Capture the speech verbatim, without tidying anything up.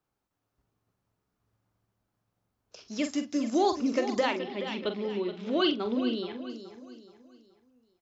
Если ты волк, никогда не ходи под луной, вой на луне.